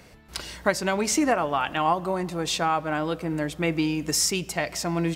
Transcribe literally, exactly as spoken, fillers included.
All right, so now we see that a lot. Now I'll go into a shop and I look and there's maybe the C-Tech, someone who's